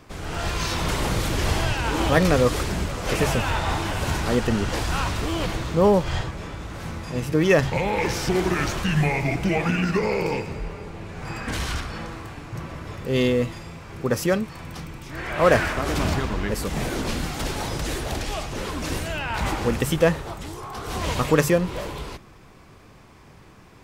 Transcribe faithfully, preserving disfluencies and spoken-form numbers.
Ragnarok. ¿Qué es eso? Ah, ya entendí. No. Necesito vida. Has sobreestimado tu habilidad. Eh... Curación. Ahora. Eso. Vueltecita. Más curación.